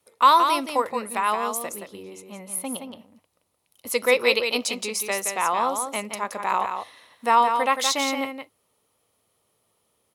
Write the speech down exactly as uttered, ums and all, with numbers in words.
all, all the important, important vowels, vowels that we use in singing. singing. It's a great, it's a great way to introduce, introduce those vowels and, and talk about vowel, vowel production, production